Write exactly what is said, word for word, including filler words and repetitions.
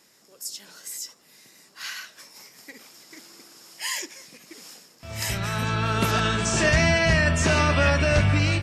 What's jealous?